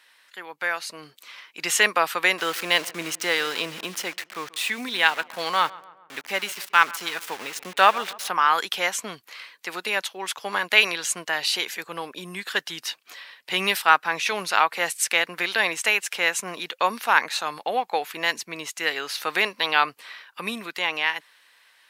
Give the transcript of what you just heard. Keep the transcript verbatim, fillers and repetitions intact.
skriver Børsen. I december forventede Finansministeriet en indtægt på tyve milliarder kroner. Nu kan de se frem til at få næsten dobbelt så meget i kassen. Det vurderer Troels Kromann Danielsen, der er cheføkonom i Nykredit. Pengene fra pensionsafkastskatten vælter ind i statskassen i et omfang, som overgår Finansministeriets forventninger. Og min vurdering er, at